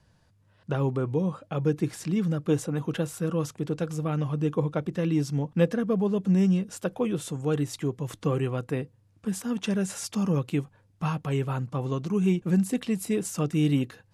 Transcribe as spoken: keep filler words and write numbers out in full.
Дав би Бог, аби тих слів, написаних у часи розквіту так званого дикого капіталізму, не треба було б нині з такою суворістю повторювати. Писав через сто років папа Іван Павло другий в енцикліці «Сотий рік».